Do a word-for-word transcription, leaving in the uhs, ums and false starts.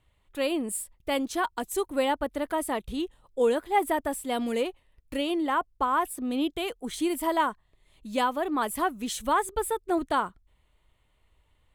Trains त्यांच्या अचूक वेळापत्रकासाठी ओळखल्या जात असल्यामुळे ट्रेनला पाच मिनिटे उशीर झाला यावर माझा विश्वास बसत नव्हता.